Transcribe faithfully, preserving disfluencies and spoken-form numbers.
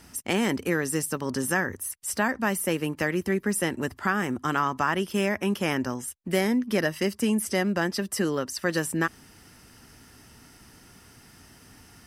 and irresistible desserts. Start by saving thirty-three percent with Prime on all body care and candles. Then get a fifteen stem bunch of tulips for just nine dollars.